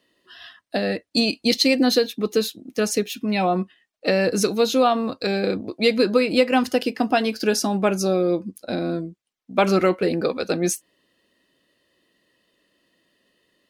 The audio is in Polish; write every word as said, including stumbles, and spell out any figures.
I jeszcze jedna rzecz, bo też teraz sobie przypomniałam, zauważyłam, jakby, bo ja gram w takie kampanie, które są bardzo, bardzo roleplayingowe. Tam jest